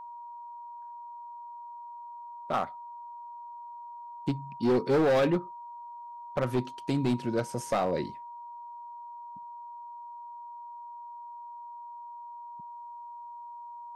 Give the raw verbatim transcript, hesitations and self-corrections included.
Tá. E eu, eu olho pra ver o que, que tem dentro dessa sala aí.